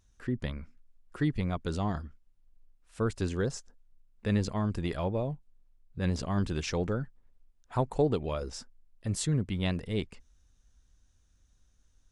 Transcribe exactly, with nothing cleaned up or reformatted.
creeping, creeping up his arm. First his wrist, then his arm to the elbow, then his arm to the shoulder. How cold it was, and soon it began to ache.